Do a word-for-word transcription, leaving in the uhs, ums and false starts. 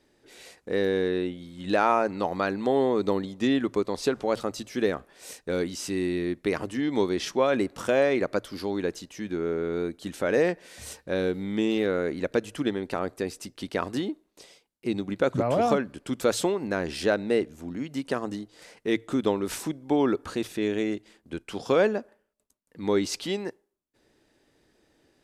Euh, il a normalement dans l'idée le potentiel pour être un titulaire. Euh, il s'est perdu, mauvais choix, les prêts, il n'a pas toujours eu l'attitude euh, qu'il fallait, euh, mais euh, il n'a pas du tout les mêmes caractéristiques qu'Icardi. Et n'oublie pas que bah Tuchel, voilà. de toute façon, n'a jamais voulu d'Icardi. Et que dans le football préféré de Tuchel, Moïse Kean